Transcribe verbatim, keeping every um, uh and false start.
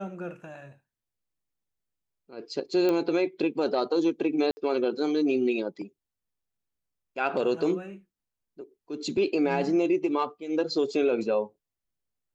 काम करता है। अच्छा चलो मैं तुम्हें एक ट्रिक बताता हूँ, जो ट्रिक मैं इस्तेमाल करता हूँ, मुझे नींद नहीं आती। क्या करो बताओ तुम, भाई। तो कुछ भी हम्म। इमेजिनरी दिमाग के अंदर सोचने लग जाओ।